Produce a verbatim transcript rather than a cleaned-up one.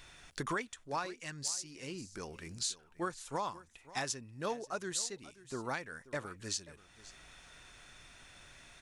The great Y M C A buildings were thronged as in no other city the writer ever visited.